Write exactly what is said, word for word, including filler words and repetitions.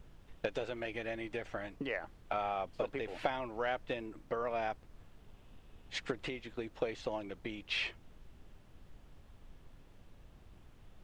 That doesn't make it any different. Yeah. Uh, but they found wrapped in burlap, strategically placed along the beach.